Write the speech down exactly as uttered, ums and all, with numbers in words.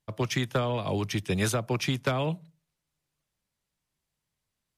započítal a určite nezapočítal.